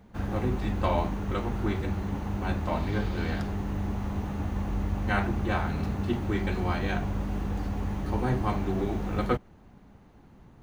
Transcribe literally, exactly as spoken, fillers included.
เราได้ติดต่อแล้วก็คุยกันมาต่อเนื่องเลยอะงานทุกอย่างที่คุยกันไว้อะเขาให้ความรู้แล้วก็